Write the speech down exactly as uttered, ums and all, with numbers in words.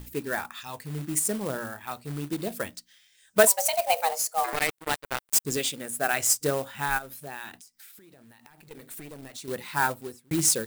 figure out how can we be similar or how can we be different. But specifically for the school, what I like about this position is that I still have that freedom, that academic freedom that you would have with research.